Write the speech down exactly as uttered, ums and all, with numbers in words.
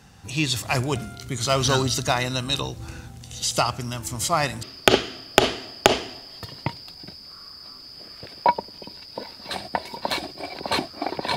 He's, I wouldn't, because I was always the guy in the middle stopping them from fighting.